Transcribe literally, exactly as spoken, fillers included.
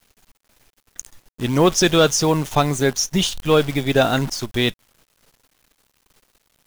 In Notsituationen fangen selbst Nichtgläubige wieder an zu beten.